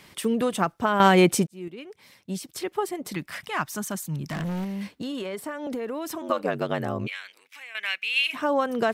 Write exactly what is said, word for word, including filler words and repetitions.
중도 좌파의 지지율은 이십칠 퍼센트를 크게 앞서섰습니다. 음. 이 예상대로 선거 결과가 나오면 우파 연합이 하원과